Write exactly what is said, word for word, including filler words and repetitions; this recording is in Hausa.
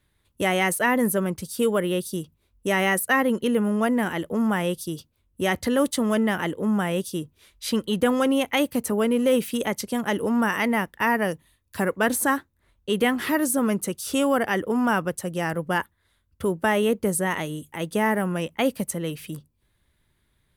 Yaya tsarin zamantakewar yake? Yaya tsarin ilimin wannan al'umma yake? Ya talaucin wannan al'umma yake? Shin idan wani ya aikata wani laifi a cikin al'umma ana ƙara karɓarsa? Idan har zamantakewar al'umma ba ta gyaru ba, to ba yadda za a yi a gyara mai aikata laifi.